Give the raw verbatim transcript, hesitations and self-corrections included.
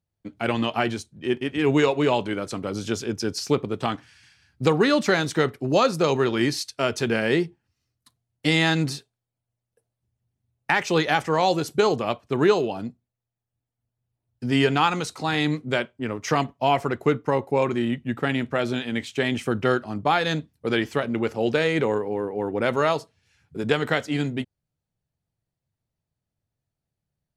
I don't know. I just, it, it, it, we, all, we all do that sometimes. It's just, it's, it's slip of the tongue. The real transcript was, though, released uh, today. And actually, after all this buildup, the real one, the anonymous claim that, you know, Trump offered a quid pro quo to the U- Ukrainian president in exchange for dirt on Biden, or that he threatened to withhold aid, or or, or whatever else. The Democrats even be-